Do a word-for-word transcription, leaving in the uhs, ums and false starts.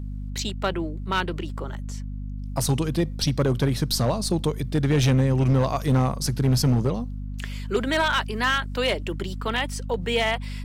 případů má dobrý konec. A jsou to i ty případy, o kterých jsi psala? Jsou to i ty dvě ženy, Ludmila a Ina, se kterými jsi mluvila? Ludmila a Ina, to je dobrý konec, obě